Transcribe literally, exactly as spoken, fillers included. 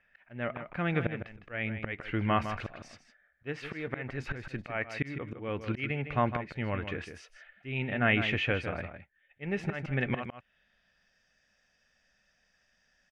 and their upcoming event, the Brain Breakthrough Masterclass. This free event is hosted by two of the world's leading plant-based neurologists, Dean and Ayesha Sherzai. In this ninety minute masterclass,